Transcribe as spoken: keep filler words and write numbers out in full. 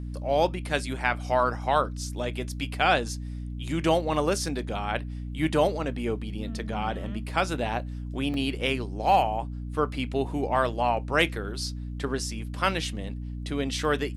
all because you have hard hearts. Like, it's because you don't want to listen to God. You don't want to be obedient to God. And because of that, we need a law for people who are law breakers to receive punishment, to ensure that